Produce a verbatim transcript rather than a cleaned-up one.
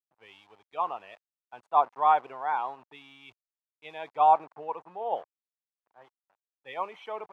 with a gun on it and start driving around the inner garden court of the mall. Right? They only showed up